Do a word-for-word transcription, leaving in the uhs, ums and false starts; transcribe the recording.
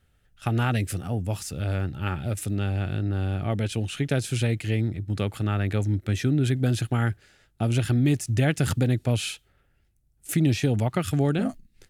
gaan nadenken van, oh wacht, uh, een, uh, een, uh, een uh, arbeidsongeschiktheidsverzekering. Ik moet ook gaan nadenken over mijn pensioen. Dus ik ben zeg maar, laten we zeggen, mid dertig ben ik pas financieel wakker geworden. Ja.